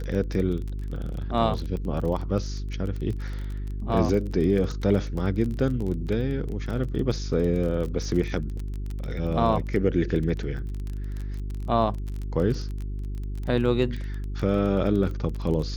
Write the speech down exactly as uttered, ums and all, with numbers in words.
قاتل، احنا اه وظيفتنا ارواح بس مش عارف ايه. اه زد ايه اختلف معاه جدا واتضايق ومش عارف ايه، بس آه، بس بيحبه. آه، اه كبر لكلمته يعني. اه كويس. حلو جدا. فقال لك طب خلاص